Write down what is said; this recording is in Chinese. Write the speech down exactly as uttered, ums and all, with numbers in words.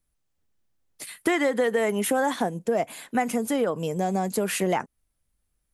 对对对对，你说的很对。曼城最有名的呢，就是两